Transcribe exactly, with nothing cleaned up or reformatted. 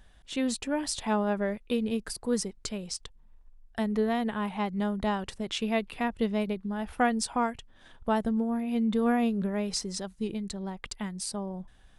She was dressed, however, in exquisite taste, and then I had no doubt that she had captivated my friend's heart by the more enduring graces of the intellect and soul.